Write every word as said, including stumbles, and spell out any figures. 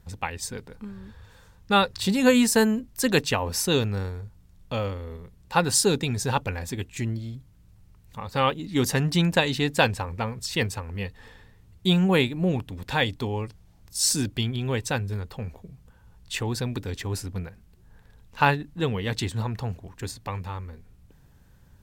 是白色的。嗯，那奇迹科医生这个角色呢，呃，他的设定是他本来是个军医啊，他有曾经在一些战场当现场里面，因为目睹太多士兵因为战争的痛苦，求生不得，求死不能，他认为要解除他们痛苦，就是帮他们